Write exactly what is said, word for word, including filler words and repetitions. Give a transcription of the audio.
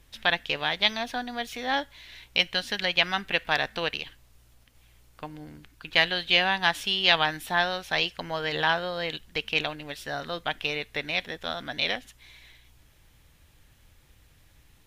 para que vayan a esa universidad, entonces le llaman preparatoria. Como ya los llevan así avanzados ahí como del lado de, de que la universidad los va a querer tener de todas maneras.